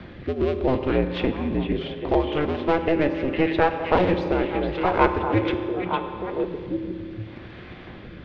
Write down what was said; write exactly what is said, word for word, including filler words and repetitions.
Bunu kontrol et şeklinde bir kontrolümüz var. Evetse geçer, hayırsa hayırsa artık üç.